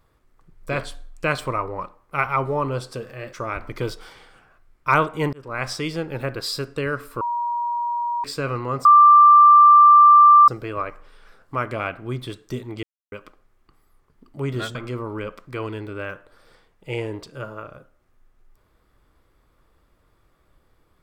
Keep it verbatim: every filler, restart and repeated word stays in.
That's that's what I want. I, I want us to try it because I ended last season and had to sit there for six, seven months and be like, my God, we just didn't give a rip. We just didn't give a rip going into that. And uh,